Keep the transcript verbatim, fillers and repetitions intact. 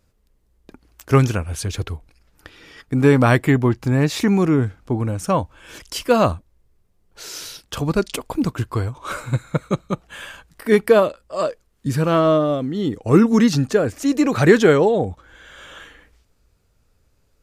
그런 줄 알았어요, 저도. 근데 마이클 볼튼의 실물을 보고 나서 키가 저보다 조금 더 클 거예요. 그러니까 아, 이 사람이 얼굴이 진짜 씨디로 가려져요.